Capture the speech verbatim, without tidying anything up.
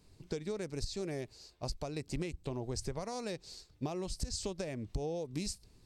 Ulteriore pressione a Spalletti mettono queste parole, ma allo stesso tempo, visto